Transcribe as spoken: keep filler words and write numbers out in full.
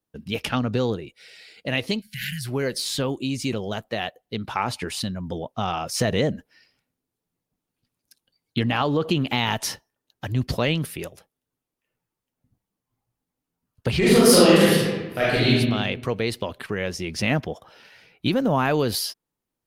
the accountability. And I think that is where it's so easy to let that imposter syndrome uh, set in. You're now looking at a new playing field. But here's what's so interesting. If I could use my pro baseball career as the example, even though I was